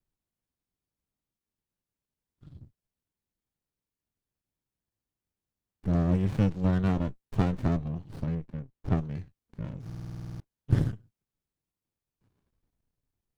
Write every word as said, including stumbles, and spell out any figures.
No, you should learn how to time travel so you can tell me. 'Cause